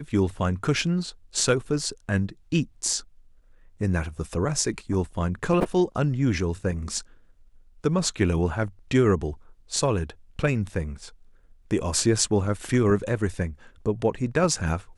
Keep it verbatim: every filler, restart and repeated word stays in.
you'll find cushions, sofas, and eats. In that of the thoracic, you'll find colourful, unusual things. The muscular will have durable, solid, plain things. The osseous will have fewer of everything, but what he does have